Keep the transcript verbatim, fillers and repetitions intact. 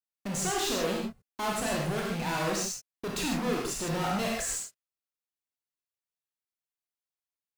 And socially, outside of working hours, the two groups did not mix.